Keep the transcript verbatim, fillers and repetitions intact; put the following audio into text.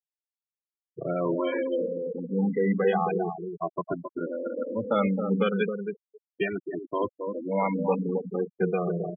ويوم جاي بايع على اعتقد مثلا مدرس بيعمل في انصاف مجموعه من برضه كده